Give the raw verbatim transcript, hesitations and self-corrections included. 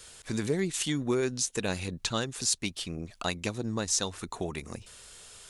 For the very few words that I had time for speaking, I governed myself accordingly.